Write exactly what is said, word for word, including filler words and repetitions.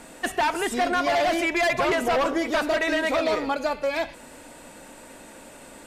Establish करना पड़ेगा CBI को ये सब कस्टडी लेने के लिए। मर जाते हैं